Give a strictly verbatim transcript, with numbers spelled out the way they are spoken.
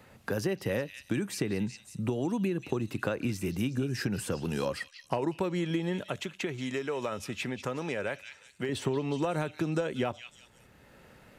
Gazete, Brüksel'in doğru bir politika izlediği görüşünü savunuyor. Avrupa Birliği'nin açıkça hileli olan seçimi tanımayarak ve sorumlular hakkında yap